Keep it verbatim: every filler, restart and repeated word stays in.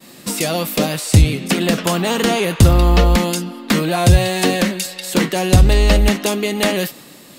Demasiado fácil, si le pones reggaetón, tú la ves. Suelta la melena también el